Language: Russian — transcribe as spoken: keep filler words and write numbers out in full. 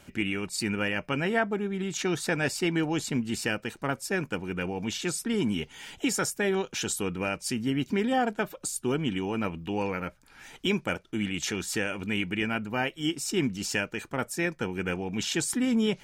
Период с января по ноябрь увеличился на семь целых восемь десятых процента в годовом исчислении и составил шестьсот двадцать девять миллиардов сто миллионов долларов. Импорт увеличился в ноябре на два целых семь десятых процента в годовом исчислении